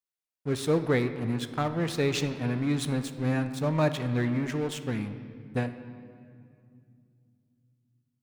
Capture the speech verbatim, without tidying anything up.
was so great, and his conversation and amusements ran so much in their usual strain, that